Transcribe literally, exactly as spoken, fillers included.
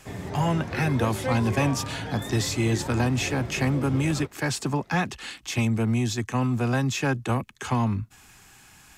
On and offline events at this year's Valencia Chamber Music Festival at chamber music on valencia dot com.